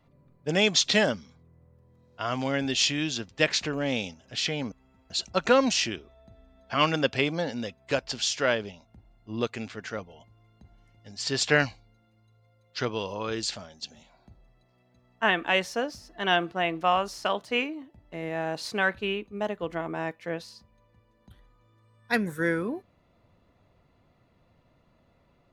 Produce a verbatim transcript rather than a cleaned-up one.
The name's Tim. I'm wearing the shoes of Dexter Rain, a shameless, a gumshoe, pounding the pavement in the guts of striving, looking for trouble. And sister, trouble always finds me. I'm Isis, and I'm playing Vaz Selty, a uh, snarky medical drama actress. I'm Rue.